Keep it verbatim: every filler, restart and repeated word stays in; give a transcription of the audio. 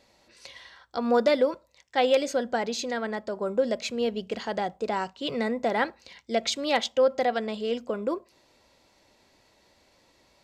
ಮೊದಲು ಕೈಯಲ್ಲಿ ಸ್ವಲ್ಪ ಅರಿಶಿನವನ್ನು ತಗೊಂಡು ಲಕ್ಷ್ಮಿಯ ವಿಗ್ರಹದ ಹತ್ತಿರ ಹಾಕಿ ನಂತರ ಲಕ್ಷ್ಮಿಯ ಅಷ್ಟೋತ್ತರವನ್ನು ಹೇಳಿಕೊಂಡು